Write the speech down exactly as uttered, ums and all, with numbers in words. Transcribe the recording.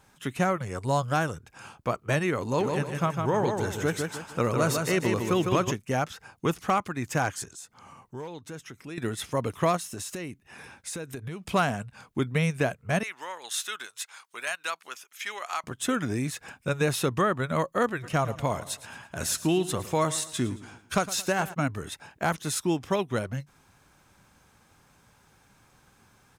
County and Long Island, but many are low-income low rural, rural districts, districts that are less, less able, able to fill budget gaps with property taxes. Rural district leaders from across the state said the new plan would mean that many rural students would end up with fewer opportunities than their suburban or urban counterparts, as schools are forced to cut staff members, after-school programming,